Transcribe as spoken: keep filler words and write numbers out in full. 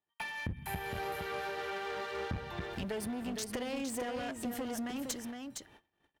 Em dois mil e vinte e três, ela, infelizmente,